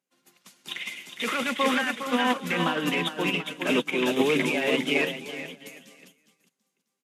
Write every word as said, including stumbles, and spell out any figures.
Yo creo que fue un acto de madurez política lo que hubo el día de ayer.